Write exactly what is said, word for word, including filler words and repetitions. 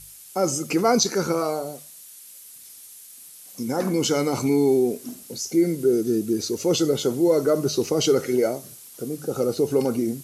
אז כיוון שככה הנהגנו שאנחנו עוסקים בסופו של השבוע, גם בסופה של הקריאה, תמיד ככה לסוף לא מגיעים,